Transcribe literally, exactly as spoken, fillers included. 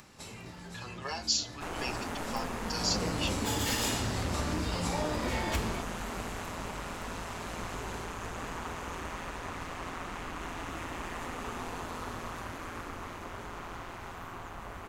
Congrats, we made it to final destination.